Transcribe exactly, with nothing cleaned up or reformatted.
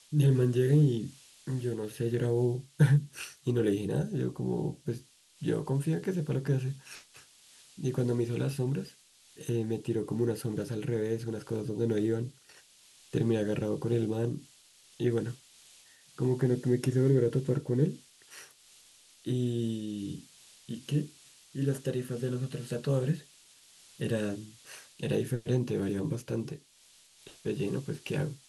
Y el man llega y yo no sé, yo era bobo y no le dije nada. Yo como, pues yo confío en que sepa lo que hace. Y cuando me hizo las sombras, eh, me tiró como unas sombras al revés, unas cosas donde no iban. Terminé agarrado con el man y bueno, como que no me quise volver a topar con él. Y, ¿y qué? Y las tarifas de los otros tatuadores eran, era diferente, variaban bastante. Pues lleno, pues ¿qué hago?